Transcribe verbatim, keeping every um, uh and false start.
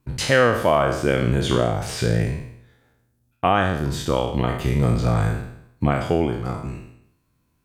and terrifies them in his wrath, saying, I have installed my king on Zion, my holy mountain.